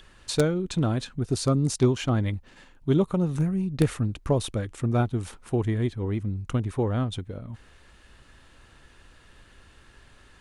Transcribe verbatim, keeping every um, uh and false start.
So tonight, with the sun still shining, we look on a very different prospect from that of forty-eight or even twenty-four hours ago.